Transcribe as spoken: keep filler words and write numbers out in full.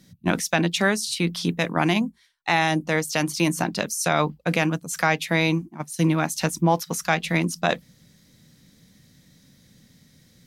you know, expenditures to keep it running. And there's density incentives. So again, with the SkyTrain, obviously New West has multiple SkyTrains, but